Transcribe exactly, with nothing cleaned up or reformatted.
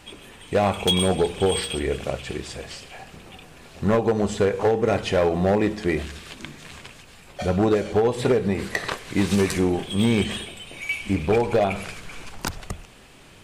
jako mnogo poštuje, braće i sestre. Mnogo mu se obraća u molitvi da bude posrednik između njih i Boga,